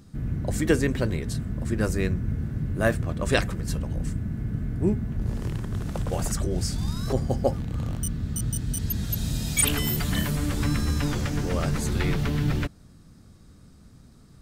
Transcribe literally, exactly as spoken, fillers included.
Auf Wiedersehen, Planet. Auf Wiedersehen, Livepod. Auf, ja, komm jetzt hör doch auf. Huh? Boah, ist das groß. Boah, das drehen.